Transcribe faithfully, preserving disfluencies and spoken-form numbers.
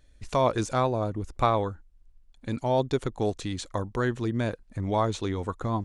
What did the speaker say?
Thought is allied with power. In all difficulties are bravely met and wisely overcome.